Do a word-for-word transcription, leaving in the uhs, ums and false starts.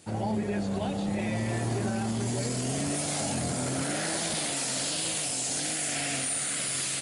Only this clutch and get her out of the way.